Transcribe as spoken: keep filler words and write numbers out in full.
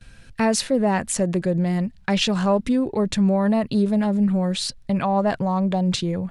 "As for that," said the good man, "I shall help you or to morn at even of an horse, and all that long done to you."